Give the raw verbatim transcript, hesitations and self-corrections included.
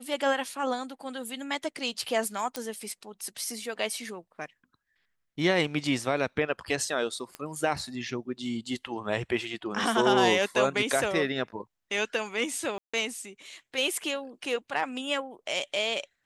Eu vi a galera falando quando eu vi no Metacritic as notas, eu fiz, putz, eu preciso jogar esse jogo, cara. E aí, me diz, vale a pena? Porque assim, ó, eu sou fãzaço de jogo de, de turno, R P G de turno. Eu Ah, sou eu fã de também sou. carteirinha, pô. Eu também sou. Pense, pense que eu, que eu, pra mim é, o- é, é